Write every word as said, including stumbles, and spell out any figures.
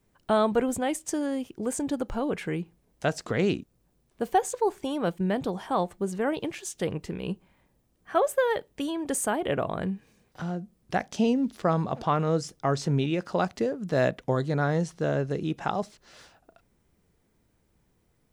Um, but it was nice to listen to the poetry. That's great. The festival theme of mental health was very interesting to me. How was that theme decided on? Uh, that came from Apano's Arts and Media Collective that organized the, the E P A L F.